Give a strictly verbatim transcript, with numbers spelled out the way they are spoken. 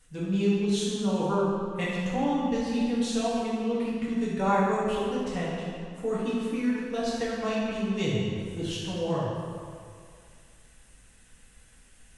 The meal was soon over, and Tom busied himself in looking to the guy ropes of the tent, for he feared lest there might be wind with the storm.